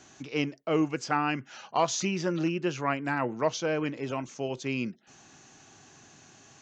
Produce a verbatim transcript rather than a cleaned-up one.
in overtime. Our season leaders right now, Ross Irwin is on fourteen.